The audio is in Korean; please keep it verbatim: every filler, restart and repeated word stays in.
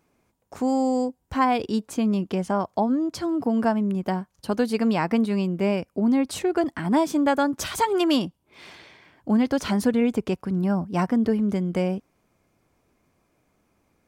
구팔이칠님께서 엄청 공감입니다. 저도 지금 야근 중인데 오늘 출근 안 하신다던 차장님이 오늘 또 잔소리를 듣겠군요. 야근도 힘든데